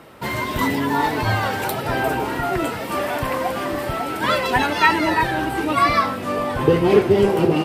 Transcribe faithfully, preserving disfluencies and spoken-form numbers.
Dengarkan